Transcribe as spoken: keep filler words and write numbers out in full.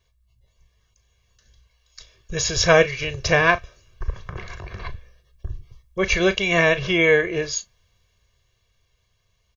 This is hydrogen tap. What you're looking at here is